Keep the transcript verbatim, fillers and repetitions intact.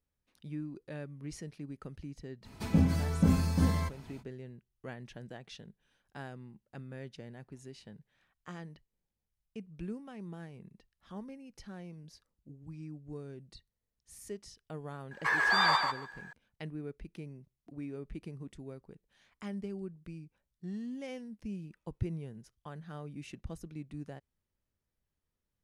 You um, recently we completed a one point three billion rand transaction, um, a merger and acquisition, and it blew my mind how many times we would sit around as the team was developing, and we were picking we were picking who to work with, and there would be lengthy opinions on how you should possibly do that.